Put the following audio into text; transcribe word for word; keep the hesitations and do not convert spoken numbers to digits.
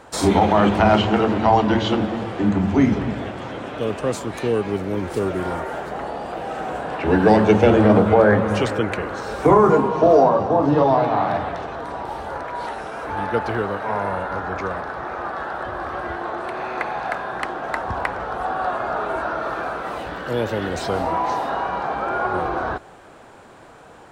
Omar's pass headed for Colin Dixon, incomplete. Gotta press record with one thirty left. Joey Grolick defending on the play. Just in case. Third and four for the Illini. You got to hear the awe of the drop. I don't know if I'm going to say much.